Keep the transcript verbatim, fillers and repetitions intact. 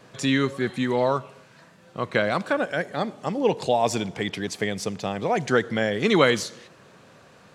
To you if, if you are? Okay, I'm kind of, I'm, I'm a little closeted Patriots fan sometimes. I like Drake May. Anyways,